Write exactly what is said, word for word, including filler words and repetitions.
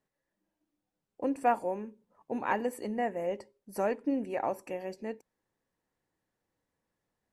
Und warum, um alles in der Welt, sollten wir ausgerechnet